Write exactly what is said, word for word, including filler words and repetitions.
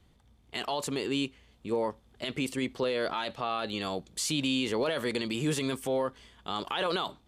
and ultimately your M P three player, iPod, you know, C Ds, or whatever you're going to be using them for. Um, I don't know.